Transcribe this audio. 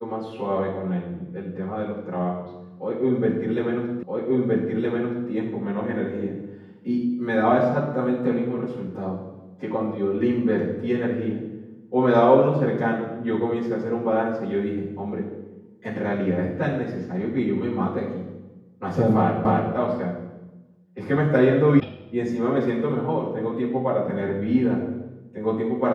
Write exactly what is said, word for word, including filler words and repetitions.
más suave con el, el tema de los trabajos, o, o invertirle menos, o, o invertirle menos tiempo, menos energía. Y me daba exactamente el mismo resultado que cuando yo le invertí energía, o me daba uno cercano, yo comencé a hacer un balance y yo dije, hombre, en realidad es tan necesario que yo me mate aquí. No hace falta, o sea, es que me está yendo bien y encima me siento mejor, tengo tiempo para tener vida, tengo tiempo para